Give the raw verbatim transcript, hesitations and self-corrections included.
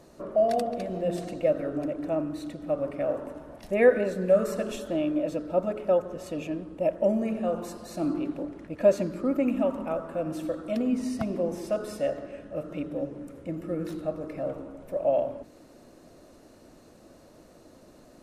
We're all in this together when it comes to public health. There is no such thing as a public health decision that only helps some people, because improving health outcomes for any single subset of people improves public health for all.